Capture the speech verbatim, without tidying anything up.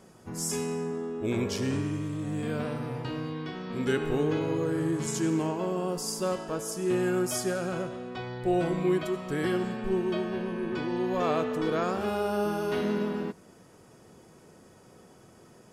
Um dia, depois de nossa paciência por muito tempo aturar,